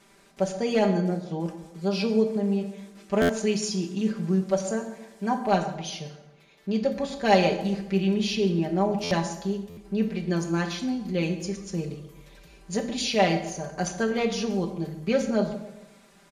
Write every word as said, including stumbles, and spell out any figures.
Постоянный надзор за животными в процессе их выпаса на пастбищах, не допуская их перемещения на участки, не предназначенные для этих целей. Запрещается оставлять животных без надзора